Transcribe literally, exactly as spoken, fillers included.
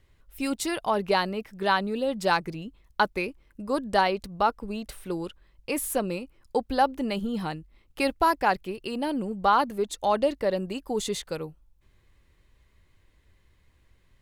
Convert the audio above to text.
future organic ਗ੍ਰੈਨਿਊਲਰ jaggery ਅਤੇ GoodDiet buckwheat flour ਇਸ ਸਮੇਂ ਉਪਲੱਬਧ ਨਹੀਂ ਹਨ, ਕਿਰਪਾ ਕਰਕੇ ਇਹਨਾਂ ਨੂੰ ਬਾਅਦ ਵਿੱਚ ਆਰਡਰ ਕਰਨ ਦੀ ਕੋਸ਼ਿਸ਼ ਕਰੋ